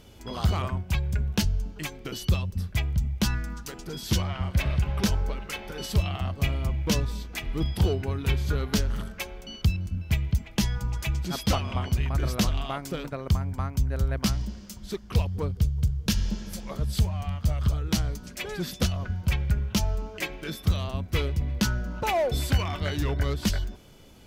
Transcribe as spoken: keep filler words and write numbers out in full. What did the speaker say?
We gaan in de stad met de zware klappen, met de zware bas. We trommelen ze weg. Ze staan in de straten. Ze klappen voor het zware geluid. Ze staan in de straten. Zware jongens.